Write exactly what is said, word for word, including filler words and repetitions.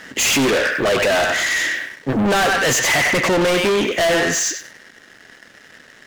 shooter, like a not as technical maybe as